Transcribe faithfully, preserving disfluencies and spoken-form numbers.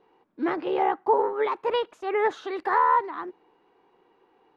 Man kan göra coola tricks i rutschkanan.